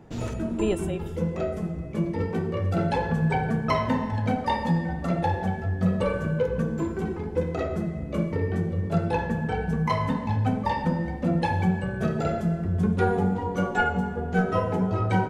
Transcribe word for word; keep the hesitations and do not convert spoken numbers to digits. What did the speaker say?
Be a safe.